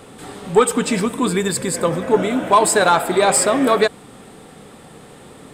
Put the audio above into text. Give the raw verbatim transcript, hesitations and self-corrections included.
Vou discutir junto com os líderes que estão junto comigo qual será a filiação e, obviamente,